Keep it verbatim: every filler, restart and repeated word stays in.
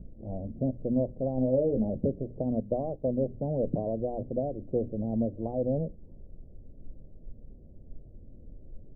uh, in Kinston, North Carolina area. Now, the picture's kind of dark on this one. We apologize for that. Of course, and how much light in it.